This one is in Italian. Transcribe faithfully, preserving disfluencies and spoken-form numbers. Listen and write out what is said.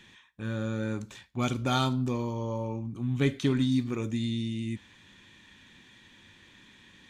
eh, guardando un, un vecchio libro di